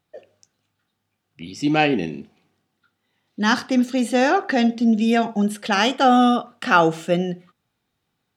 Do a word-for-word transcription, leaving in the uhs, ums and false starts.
Wie Sie meinen. Nach dem Friseur könnten wir uns Kleider kaufen.